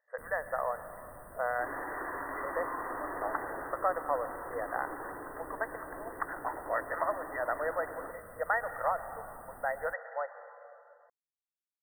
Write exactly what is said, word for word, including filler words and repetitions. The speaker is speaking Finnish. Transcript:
Se yleensä on ää, mä kind of haluaisin tietää. Mut kun mäkin awkward, ja mä haluaisin tietää, mä jotenkin, ja mä en oo grassu, mut mä en jotenkin